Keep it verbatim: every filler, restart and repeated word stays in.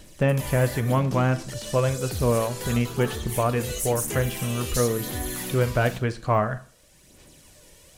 Then, casting one glance at the swelling of the soil beneath which the body of the poor Frenchman reposed, he went back to his car.